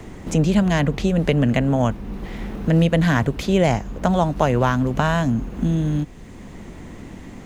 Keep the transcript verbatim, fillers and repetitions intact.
จริงที่ทำงานทุกที่มันเป็นเหมือนกันหมดมันมีปัญหาทุกที่แหละต้องลองปล่อยวางดูบ้างอืม